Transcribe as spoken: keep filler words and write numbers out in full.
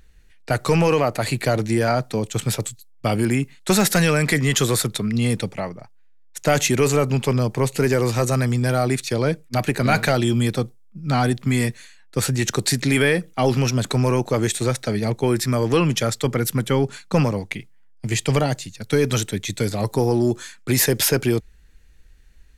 Tá komorová tachykardia, to, čo sme sa tu bavili, to sa stane len, keď niečo so srdcom. Nie je to pravda. Stačí rozvrat vnútorného prostredia, rozhádzané minerály v tele. Napríklad mm. na kálium je to, na arytmie to srdiečko citlivé a už môže mať komorovku a vieš to zastaviť. Alkoholici majú veľmi často pred smrťou komorovky. A vieš to vrátiť. A to je jedno, že to je, či to je z alkoholu, pri sepse, pri